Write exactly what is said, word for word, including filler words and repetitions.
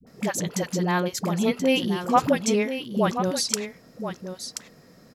Las intencionales con gente y compartir buenos.